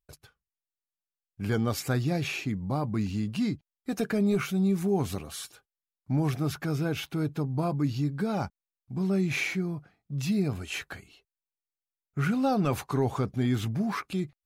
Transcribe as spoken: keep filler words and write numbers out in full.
Для настоящей Бабы-Яги это, конечно, не возраст. Можно сказать, что эта Баба-Яга была еще девочкой. Жила она в крохотной избушке